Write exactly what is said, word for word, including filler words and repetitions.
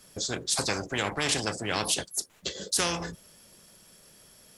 such as free operations and free objects. So